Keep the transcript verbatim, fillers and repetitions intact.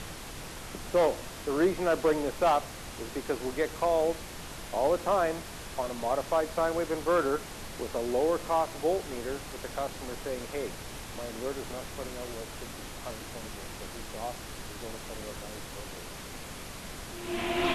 So the reason I bring this up is because we'll get calls all the time on a modified sine wave inverter with a lower cost voltmeter with the customer saying, hey, my inverter's not putting out what should be one hundred twenty volts. But he's off, he's only putting out ninety volts.